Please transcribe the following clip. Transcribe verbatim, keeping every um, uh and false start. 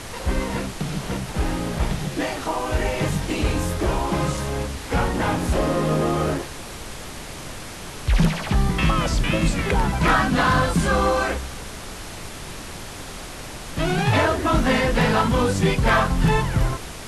Mejores discos, Gangnam Sur. Más música, Gangnam Sur. El poder de la música.